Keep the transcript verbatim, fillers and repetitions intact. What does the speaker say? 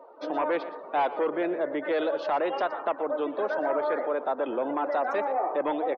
সমাবেশ করবেন বিকেল সাড়ে চারটা পর্যন্ত। সমাবেশের পরে তাদের লং মার্চ আছে এবং